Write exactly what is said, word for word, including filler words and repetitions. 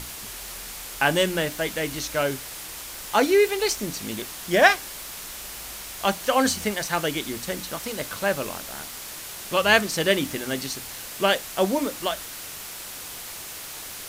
And then they, they, they just go, are you even listening to me? Go, yeah? I honestly think that's how they get your attention. I think they're clever like that. Like, they haven't said anything and they just... Like, a woman... Like,